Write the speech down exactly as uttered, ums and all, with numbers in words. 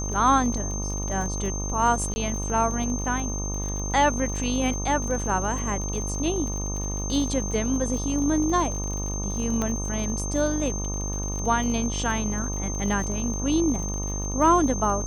lanterns that stood parsley and flowering thyme. Every tree and every flower had its name. Each of them was a human life. The human frame still lived, one in China and another in Greenland, round about